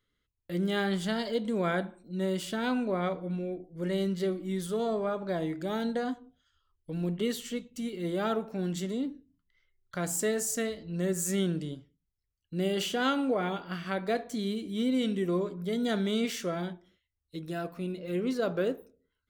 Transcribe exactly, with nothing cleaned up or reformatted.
Enyanja Edward neshangwa omu burengye izooba bwa Uganda omu disitulikiti eya Rukungiri, Kasese n'ezindi. Neshangwa ahagati y'eirindiro ry'enyamaishwa erya Queen Elizabeth